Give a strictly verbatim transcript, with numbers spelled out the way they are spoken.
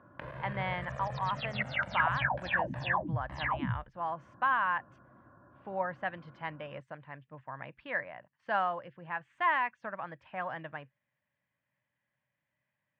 And then I'll often spot, which is old blood coming out. So I'll spot for seven to ten days, sometimes before my period. So if we have sex sort of on the tail end of my